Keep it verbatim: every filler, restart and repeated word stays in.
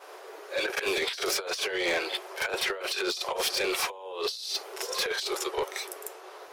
An appendix of Versarion, Paterottus often follows the text of the book.